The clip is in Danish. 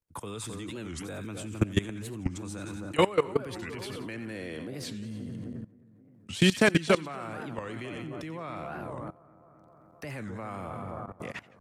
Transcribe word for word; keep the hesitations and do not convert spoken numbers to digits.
krydder sit liv med øst, at man synes, man virker lidt sådan uinteressant. Jo, jo, bestemt. Men øh, man kan sige... Sidst han ligesom var i Vojvind, det var... Da han var... Ja...